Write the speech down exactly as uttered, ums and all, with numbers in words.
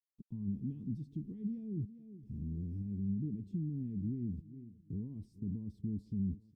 on Mountain District Radio, and we're having a bit of a chinwag with Ross the Boss Wilson